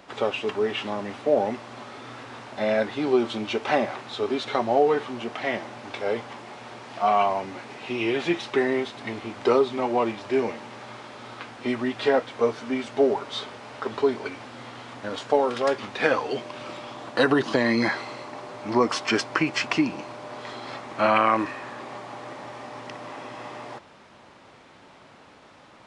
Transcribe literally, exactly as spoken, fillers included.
Katachi Liberation Army for him, and he lives in Japan. So these come all the way from Japan, okay? Um, he is experienced, and he does know what he's doing. He recapped both of these boards completely, and as far as I can tell, everything looks just peachy key. Um,